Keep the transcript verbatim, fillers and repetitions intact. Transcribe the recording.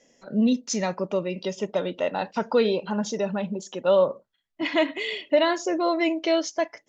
ニッチなことを勉強してたみたいな、かっこいい話ではないんですけど、フランス語を勉強したく